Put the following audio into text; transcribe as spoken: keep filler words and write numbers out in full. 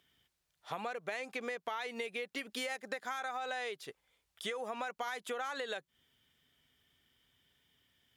हमर बैंक मे पाई नेगेटिव किएक देखा रहल अछि? केओ हम्मर पाई चोरा लेलक?